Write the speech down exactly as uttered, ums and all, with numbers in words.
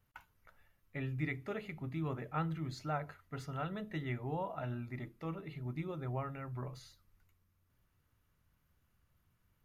El director ejecutivo de Andrew Slack personalmente llegó al director ejecutivo de Warner Bros.